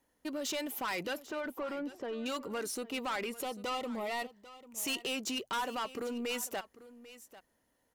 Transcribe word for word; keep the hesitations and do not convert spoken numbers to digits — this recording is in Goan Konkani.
हे भशेन फायदो चड करून संयुग वर्सुकी वाडीचो दर म्हळ्यार सी ए जी आर वापरून मेजता।